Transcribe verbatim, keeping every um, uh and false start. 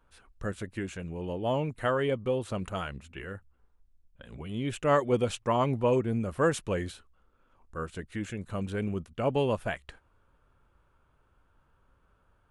Persecution will alone carry a bill sometimes, dear. And when you start with a strong vote in the first place, persecution comes in with double effect.